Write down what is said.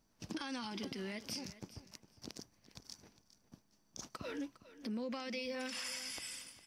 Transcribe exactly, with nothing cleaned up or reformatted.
I know how to do it. Go on, the mobile data.